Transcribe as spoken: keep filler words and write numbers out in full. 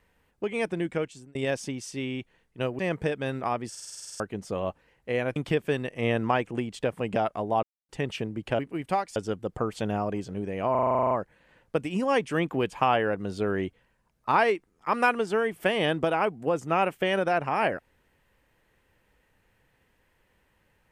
Looking at the new coaches in the S E C, you know, Sam Pittman, obviously Arkansas, and I think Kiffin and Mike Leach definitely got a lot of attention because we've, we've talked because of the personalities and who they are. But the Eli Drinkwitz hire at Missouri, I, I'm not a Missouri fan, but I was not a fan of that hire.